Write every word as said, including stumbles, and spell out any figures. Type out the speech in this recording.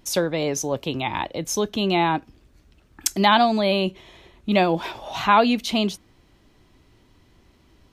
survey is looking at. It's looking at not only, you know, how you've changed